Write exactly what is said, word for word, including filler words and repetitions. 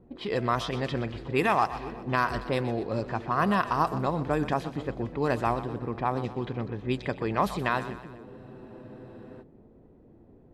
Maša inače magistrirala na temu kafana, a u novom broju časopisa Kultura Zavoda za proučavanje kulturnog razvitka koji nosi naziv